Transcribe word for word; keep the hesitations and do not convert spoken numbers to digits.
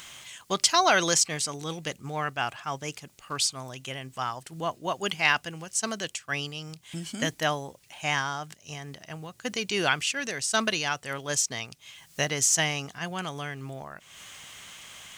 Well, tell our listeners a little bit more about how they could personally get involved. What what would happen? What's some of the training mm-hmm. that they'll have, and, and what could they do? I'm sure there's somebody out there listening that is saying, I want to learn more.